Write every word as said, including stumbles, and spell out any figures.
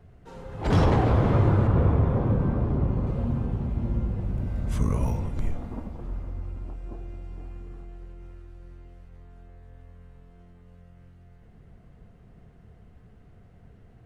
For all of you.